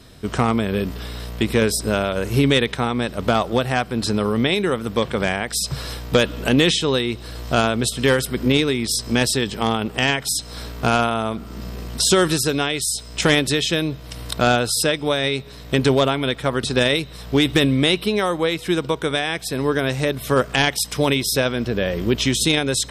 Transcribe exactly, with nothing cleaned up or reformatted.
who commented, because uh, he made a comment about what happens in the remainder of the book of Acts. But initially, uh, Mister Darius McNeely's message on Acts uh, served as a nice transition, uh, segue into what I'm going to cover today. We've been making our way through the book of Acts, and we're going to head for Acts twenty-seven today, which you see on the screen.